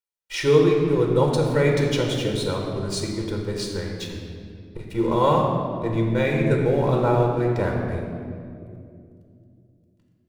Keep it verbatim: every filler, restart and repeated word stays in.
Surely you are not afraid to trust yourself with a secret of this nature. If you are, then you may the more allowably doubt me.